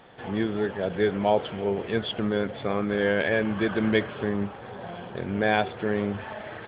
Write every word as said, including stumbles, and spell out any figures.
music. I did multiple instruments on there and did the mixing and mastering.